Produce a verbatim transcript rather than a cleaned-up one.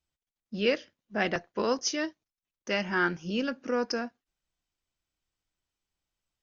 Hjir by dat paaltsje, dêr ha in hiele protte